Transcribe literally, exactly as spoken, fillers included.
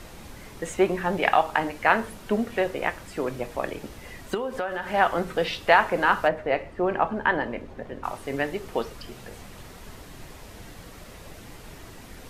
Deswegen haben wir auch eine ganz dunkle Reaktion hier vorliegen. So soll nachher unsere Stärke-Nachweisreaktion auch in anderen Lebensmitteln aussehen, wenn sie positiv ist.